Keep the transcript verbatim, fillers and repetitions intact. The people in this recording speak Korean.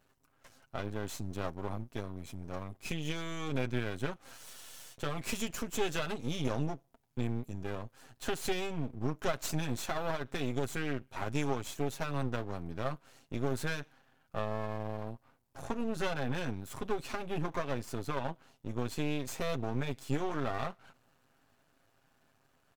알잘 신잡으로 함께하고 계십니다. 오늘 퀴즈 내드려야죠. 자, 오늘 퀴즈 출제자는 이영국님인데요. 철새인 물가치는 샤워할 때 이것을 바디워시로 사용한다고 합니다. 이것의 어, 포름산에는 소독 향균 효과가 있어서 이것이 새 몸에 기어올라